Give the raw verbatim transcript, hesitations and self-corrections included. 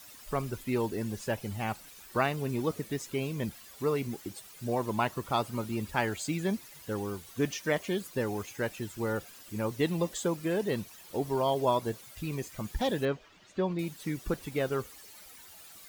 from the field in the second half. Brian, when you look at this game, and really it's more of a microcosm of the entire season, there were good stretches. There were stretches where, you know, didn't look so good. And overall, while the team is competitive, still need to put together